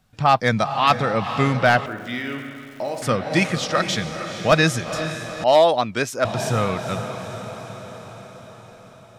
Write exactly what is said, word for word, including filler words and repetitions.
Pop and the author of Boom Bap Review. Also, deconstruction. What is it? All on this episode of